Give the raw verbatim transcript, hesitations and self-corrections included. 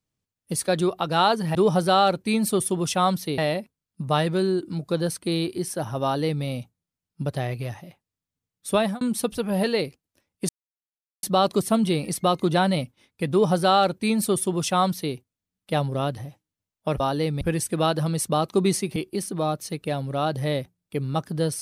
اس کا جو آغاز ہے دو ہزار تین سو صبح و شام سے ہے، بائبل مقدس کے اس حوالے میں بتایا گیا ہے۔ سوائے ہم سب سے پہلے اس بات کو سمجھیں، اس بات کو جانیں کہ دو ہزار تین سو صبح و شام سے کیا مراد ہے، اور حوالے میں پھر اس کے بعد ہم اس بات کو بھی سیکھیں اس بات سے کیا مراد ہے کہ مقدس